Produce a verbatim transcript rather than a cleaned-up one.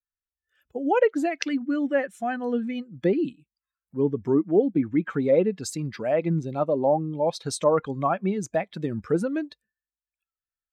But what exactly will that final event be? Will the Brute Wall be recreated to send dragons and other long-lost historical nightmares back to their imprisonment?